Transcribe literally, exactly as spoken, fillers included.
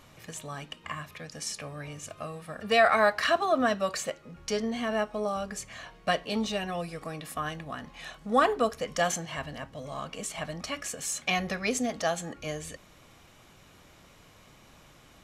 is like after the story is over. There are a couple of my books that didn't have epilogues, but in general you're going to find one. One book that doesn't have an epilogue is Heaven, Texas. And the reason it doesn't is